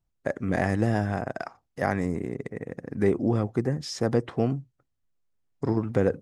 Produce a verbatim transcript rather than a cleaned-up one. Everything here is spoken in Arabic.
ما اهلها يعني ضايقوها وكده، سابتهم رور البلد.